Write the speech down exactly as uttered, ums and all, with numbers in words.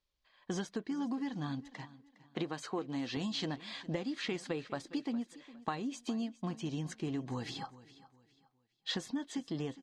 Заступила гувернантка, превосходная женщина, дарившая своих воспитанниц поистине материнской любовью. шестнадцать лет